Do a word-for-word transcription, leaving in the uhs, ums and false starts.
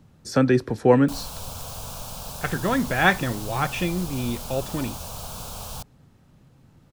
Sunday's performance. After going back and watching the all twenty